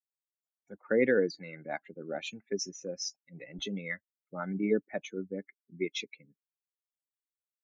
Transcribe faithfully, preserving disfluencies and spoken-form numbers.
The crater is named after the Russian physicist and engineer Vladimir Petrovich Vychykin.